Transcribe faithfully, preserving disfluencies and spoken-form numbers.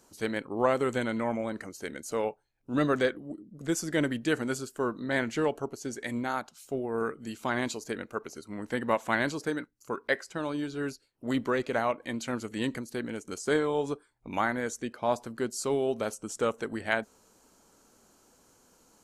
statement rather than a normal income statement. So remember that w this is going to be different. This is for managerial purposes and not for the financial statement purposes. When we think about financial statement for external users, we break it out in terms of the income statement as the sales minus the cost of goods sold. That's the stuff that we had